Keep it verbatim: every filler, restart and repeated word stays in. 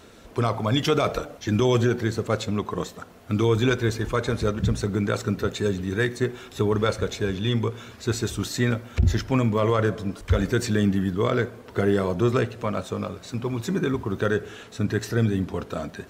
Până acum, niciodată. Și în două zile trebuie să facem lucrul ăsta. În două zile trebuie să-i facem, să-i aducem să gândească într-o aceeași direcție, să vorbească aceeași limbă, să se susțină, să-și pună în valoare calitățile individuale pe care i-au adus la echipa națională. Sunt o mulțime de lucruri care sunt extrem de importante.